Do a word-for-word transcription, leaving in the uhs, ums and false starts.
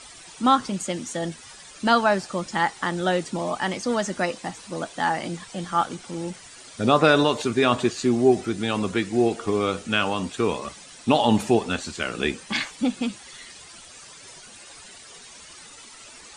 Martin Simpson, Melrose Quartet, and loads more. And it's always a great festival up there in, in Hartlepool. And are there lots of the artists who walked with me on the big walk who are now on tour? Not on foot necessarily.